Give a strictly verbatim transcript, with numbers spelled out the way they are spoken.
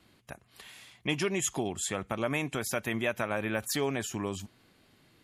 Nei giorni scorsi al Parlamento è stata inviata la relazione sullo svolgimento